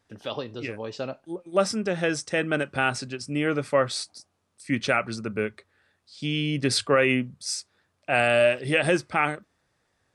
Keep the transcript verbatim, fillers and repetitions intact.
Fillion does yeah. the voice in it. L- listen to his ten-minute passage. It's near the first few chapters of the book. He describes uh, his par-